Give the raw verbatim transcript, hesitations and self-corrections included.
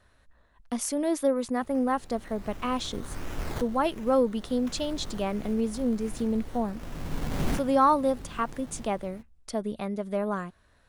As soon as there was nothing left of her but ashes, the white roe became changed again and resumed his human form. So they all lived happily together till the end of their life.